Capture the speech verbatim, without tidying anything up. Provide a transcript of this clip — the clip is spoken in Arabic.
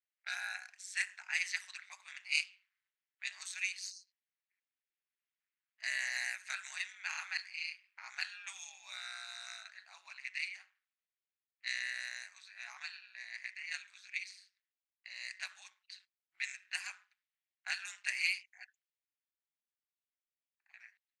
فست عايز ياخد الحكم من ايه؟ من اوزوريس. آه فالمهم عمل ايه؟ عمل له آه الاول هديه، آه عمل هديه لاوزوريس، آه تابوت من الذهب. قال له انت ايه؟